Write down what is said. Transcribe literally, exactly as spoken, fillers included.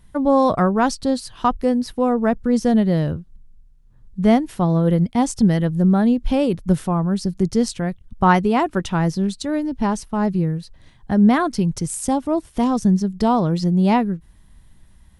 Honorable Erastus Hopkins for representative. Then followed an estimate of the money paid the farmers of the district by the advertisers during the past five years, amounting to several thousands of dollars in the aggregate.